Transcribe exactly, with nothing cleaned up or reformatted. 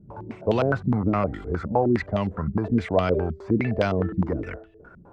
The lasting value has always come from business rivals sitting down together.